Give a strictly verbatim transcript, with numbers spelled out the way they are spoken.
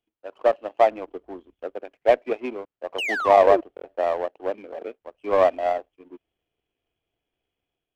na tukawa tunafanya upekuzi. Sasa katikati ya hilo wakakutwa watu sasa watu wanne wale wakiwa wana